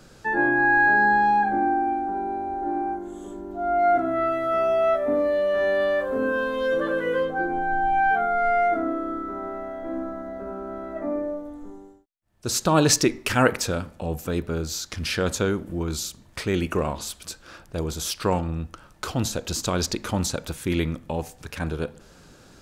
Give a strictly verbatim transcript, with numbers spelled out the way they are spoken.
The stylistic character of Weber's concerto was clearly grasped. There was a strong concept, a stylistic concept, a feeling of the candidate.